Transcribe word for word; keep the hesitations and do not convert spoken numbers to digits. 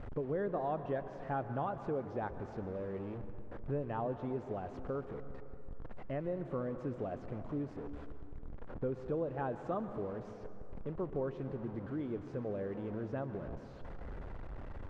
But where the objects have not so exact a similarity, the analogy is less perfect, and the inference is less conclusive, though still it has some force in proportion to the degree of similarity and resemblance.